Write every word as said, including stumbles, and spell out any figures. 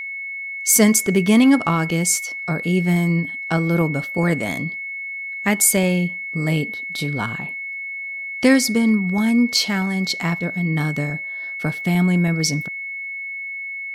Since the beginning of August, or even a little before then, I'd say late July, there's been one challenge after another for family members and friends.